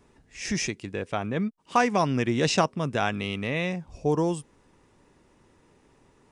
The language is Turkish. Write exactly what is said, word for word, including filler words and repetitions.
Şu şekilde efendim. Hayvanları Yaşatma Derneği'ne horoz